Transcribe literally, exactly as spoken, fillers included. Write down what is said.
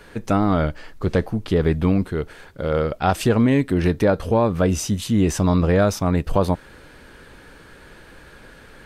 C'est un euh, Kotaku qui avait donc euh, affirmé que G T A trois, Vice City et San Andreas, hein, les trois ans